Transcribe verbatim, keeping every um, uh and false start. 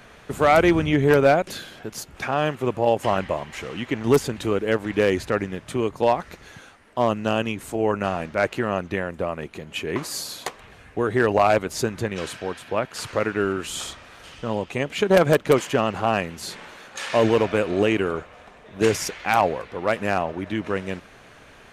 Friday, when you hear that, it's time for the Paul Finebaum Show. You can listen to it every day starting at two o'clock on ninety-four point nine. Back here on Darren, Donick, and Chase. We're here live at Centennial Sportsplex. Predators Nolan Camp should have head coach John Hines a little bit later this hour. But right now, we do bring in